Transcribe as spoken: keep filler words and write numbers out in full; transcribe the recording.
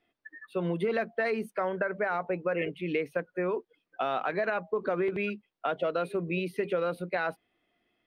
सो so, मुझे लगता है इस काउंटर पे आप एक बार एंट्री ले सकते हो। uh, अगर आपको कभी भी चौदह सौ बीस से चौदह सौ के आस